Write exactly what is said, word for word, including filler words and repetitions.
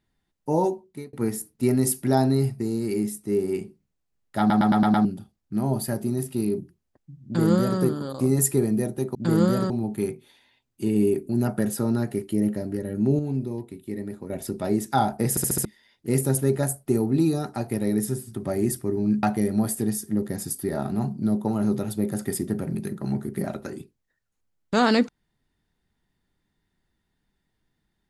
o que pues tienes planes de este cambiando, ¿no? O sea, tienes que venderte, Ah, tienes que venderte, co- vender como que eh, una persona que quiere cambiar el mundo, que quiere mejorar su país. Ah, estas, estas becas te obligan a que regreses a tu país por un, a que demuestres lo que has estudiado, ¿no? No como las otras becas que sí te permiten como que quedarte ahí. ah, no hay